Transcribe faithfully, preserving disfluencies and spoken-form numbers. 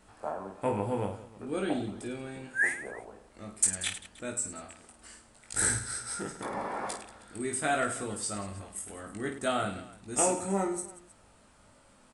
Hold on, hold on. What are you doing? Okay, that's enough. We've had our fill of Silent Hill four. We're done. This oh, come on.